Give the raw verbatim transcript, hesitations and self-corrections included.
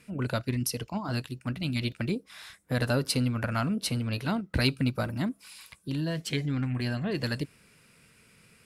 உங்களுக்கு அப்பியரன்ஸ் இருக்கும். அதை கிளிக் பண்ணிட்டு நீங்கள் எடிட் பண்ணி வேறு ஏதாவது சேஞ்ச் பண்ணுறனாலும் சேஞ்ச் பண்ணிக்கலாம். ட்ரை பண்ணி பாருங்கள். இல்லை சேஞ்ச் பண்ண முடியாதவங்க இது எல்லாத்தையும்